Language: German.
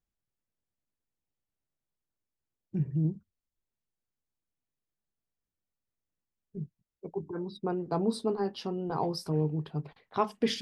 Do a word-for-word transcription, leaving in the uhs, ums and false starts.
Mhm. Ja gut, da muss man, da muss man halt schon eine Ausdauer gut haben. Kraft